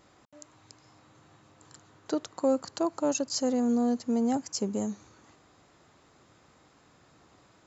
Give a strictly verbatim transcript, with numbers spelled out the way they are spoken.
тут кое кто кажется ревнует меня к тебе